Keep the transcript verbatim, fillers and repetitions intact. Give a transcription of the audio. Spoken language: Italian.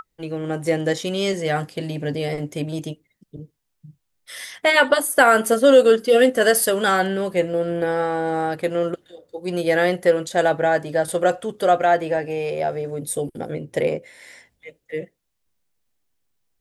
con un'azienda cinese, anche lì praticamente i meeting. È abbastanza, solo che ultimamente adesso è un anno che non, eh, che non lo tocco, quindi chiaramente non c'è la pratica, soprattutto la pratica che avevo, insomma, mentre... mentre-